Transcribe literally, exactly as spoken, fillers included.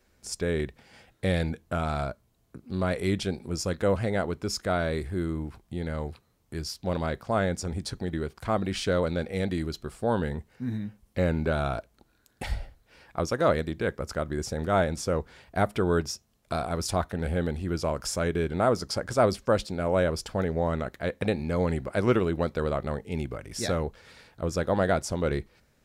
stayed. And uh, my agent was like, go hang out with this guy who, you know, is one of my clients. And he took me to a comedy show, and then Andy was performing. Mm-hmm. And uh, I was like, oh, Andy Dick, that's got to be the same guy. And so afterwards, uh, I was talking to him, and he was all excited. And I was excited because I was fresh in L A. I was twenty-one. Like I, I didn't know anybody. I literally went there without knowing anybody. Yeah. So I was like, oh, my God, somebody.